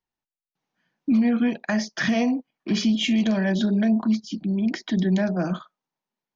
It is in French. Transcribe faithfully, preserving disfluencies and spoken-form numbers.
Muru Astrein est situé dans la zone linguistique mixte de Navarre.